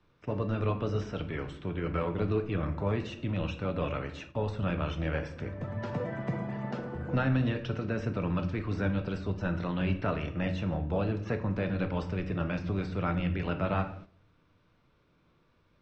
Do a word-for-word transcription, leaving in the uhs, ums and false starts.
Slobodna Evropa za Srbiju, u studiju u Beogradu Ivan Kojić i Miloš Teodorović. Ovo su najvažnije vesti. Najmanje četrdeset mrtvih u zemljotresu u centralnoj Italiji. Nećemo u Boljevce kontejnere postaviti na mestu gde su ranije bile barake.